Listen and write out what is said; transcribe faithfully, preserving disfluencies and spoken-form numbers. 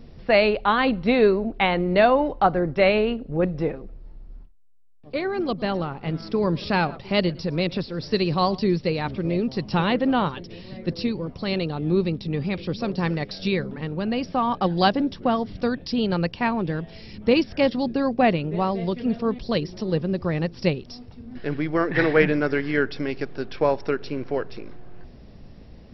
Say I do, and no other day would do. Aaron LaBella and Storm Shout headed to Manchester City Hall Tuesday afternoon to tie the knot. The two were planning on moving to New Hampshire sometime next year, and when they saw eleven twelve thirteen on the calendar, they scheduled their wedding while looking for a place to live in the Granite State. And we weren't going to wait another year to make it the twelve thirteen fourteen.